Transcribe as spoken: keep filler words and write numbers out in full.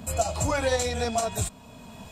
Stop quitting in my